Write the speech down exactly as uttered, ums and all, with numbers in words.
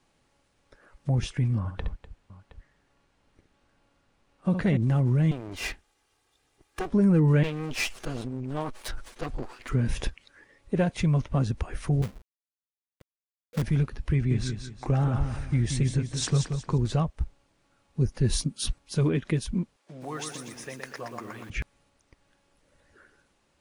more streamlined. Okay, now range. Doubling the range does not double the drift. It actually multiplies it by four. If you look at the previous graph, you see that the slope goes up with distance, so it gets worse than you think at longer range.